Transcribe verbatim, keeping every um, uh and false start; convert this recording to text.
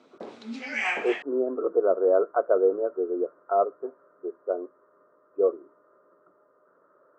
Es miembro de la Real Academia de Bellas Artes de Saint George.